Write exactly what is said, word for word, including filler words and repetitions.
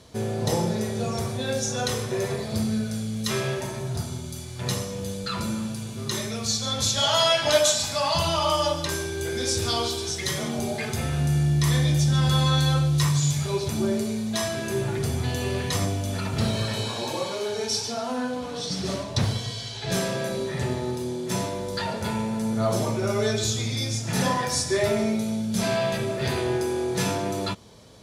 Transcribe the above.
Only darkness every day. There ain't no sunshine when she's gone, and this house just ain't a home anytime she goes away. I wonder this time when she's gone, and I wonder if she's gonna stay.